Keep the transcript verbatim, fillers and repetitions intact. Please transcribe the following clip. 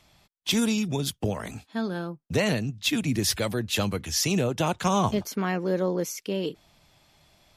Judy was boring. Hello. Then Judy discovered Chumba Casino dot com. It's my little escape.